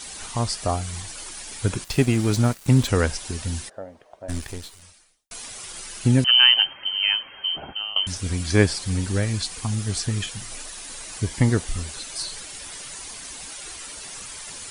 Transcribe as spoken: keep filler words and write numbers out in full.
hostile, but that Tivy was not interested in current plantation. He never that exist in the greyest conversation, the finger posts.